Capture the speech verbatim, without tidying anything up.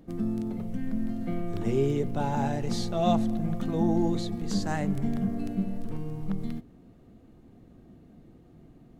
Lay your body soft and close beside me.